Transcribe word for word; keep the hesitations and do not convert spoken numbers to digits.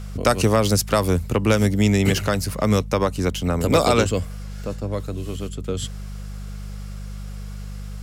Takie no, ważne sprawy, problemy gminy i mieszkańców, a my od tabaki zaczynamy. Tabaka no ale dużo. Ta tabaka dużo rzeczy też